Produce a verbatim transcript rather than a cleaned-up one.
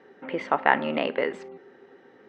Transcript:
piss off our new neighbours.